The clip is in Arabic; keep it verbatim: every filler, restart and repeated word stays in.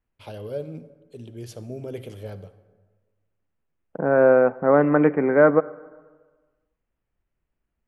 حيوان اللي بيسموه ملك الغابة. آه حيوان ملك الغابة.